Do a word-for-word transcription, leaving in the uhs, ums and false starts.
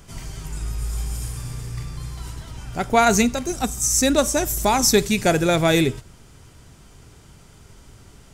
Tá quase, hein? Tá sendo até fácil aqui, cara, de levar ele.